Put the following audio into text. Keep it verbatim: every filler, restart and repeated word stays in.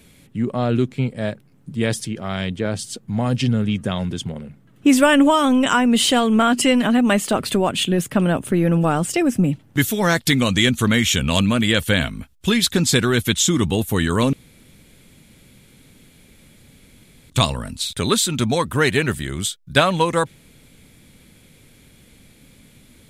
you are looking at the S T I just marginally down this morning. He's Ryan Huang. I'm Michelle Martin. I'll have my stocks to watch list coming up for you in a while. Stay with me. Before acting on the information on Money F M, please consider if it's suitable for your own tolerance. To listen to more great interviews, download our